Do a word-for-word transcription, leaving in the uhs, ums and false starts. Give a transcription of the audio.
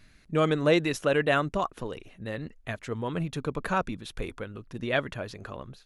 Norman laid this letter down thoughtfully, and then, after a moment, he took up a copy of his paper and looked through the advertising columns.